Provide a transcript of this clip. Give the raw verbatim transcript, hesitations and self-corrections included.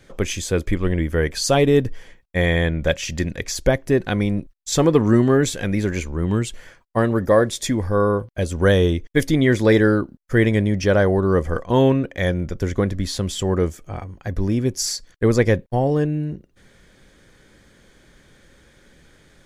but she says people are going to be very excited and that she didn't expect it. I mean, some of the rumors, and these are just rumors, are in regards to her as Rey fifteen years later creating a new Jedi Order of her own, and that there's going to be some sort of, um, I believe it's, there was like a fallen...